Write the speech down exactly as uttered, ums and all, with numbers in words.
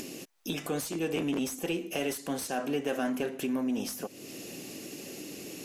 Il Consiglio dei Ministri è responsabile davanti al Primo Ministro.